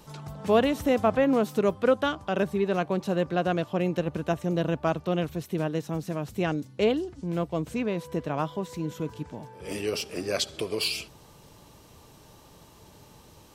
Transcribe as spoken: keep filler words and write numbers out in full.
Por este papel, nuestro prota ha recibido la Concha de Plata Mejor Interpretación de Reparto en el Festival de San Sebastián. Él no concibe este trabajo sin su equipo. Ellos, ellas, todos